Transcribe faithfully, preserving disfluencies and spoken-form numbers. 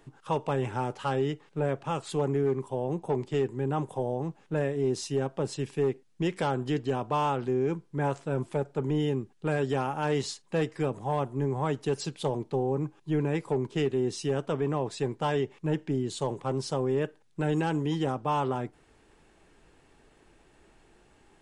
เข้าไปหาไทยและภาคส่วนอื่นของขงเขตแม่น้ำของและเอเชียแปซิฟิกมีการยึดยาบ้าหรือแมทแอมเฟตามีนและยาไอซ์ได้เกือบฮอดหนึ่งร้อยเจ็ดสิบสองโตนอยู่ในขงเขตเอเชียตะวันออกเฉียงใต้ในปีสองพันยี่สิบเอ็ดในนั้นมียาบ้าหลาย